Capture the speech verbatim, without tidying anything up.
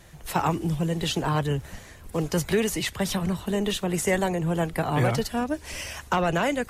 verarmten holländischen Adel. Und das Blöde ist, ich spreche auch noch Holländisch, weil ich sehr lange in Holland gearbeitet ja. habe. Aber nein, da